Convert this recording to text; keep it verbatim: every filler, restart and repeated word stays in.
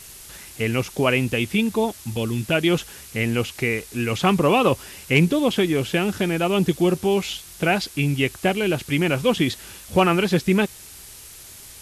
en los cuarenta y cinco voluntarios en los que los han probado. En todos ellos se han generado anticuerpos tras inyectarle las primeras dosis. Juan Andrés estima